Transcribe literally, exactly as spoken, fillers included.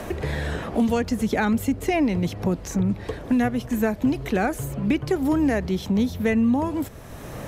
und wollte sich abends die Zähne nicht putzen. Und da habe ich gesagt, Niklas, bitte wunder dich nicht, wenn morgen